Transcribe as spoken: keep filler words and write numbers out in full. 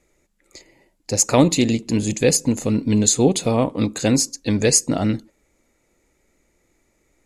Das County liegt im Südwesten von Minnesota und grenzt im Westen an